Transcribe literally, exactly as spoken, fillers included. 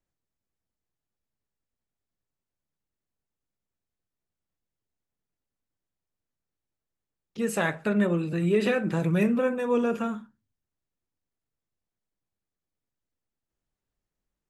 किस एक्टर ने बोला था ये? शायद धर्मेंद्र ने बोला था।